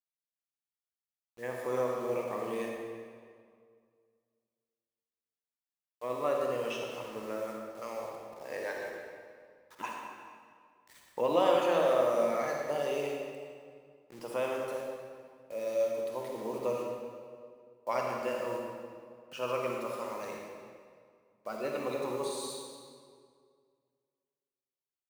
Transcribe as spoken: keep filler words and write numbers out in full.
يا اخويا، اخبارك عامل ايه؟ والله الدنيا ماشيه الحمد لله. اه يعني والله يا باشا، قاعد بقى ايه، انت فاهم انت. آه كنت بطلب اوردر وقاعد متضايق قوي عشان الراجل اتاخر عليا. بعدين لما جيت ابص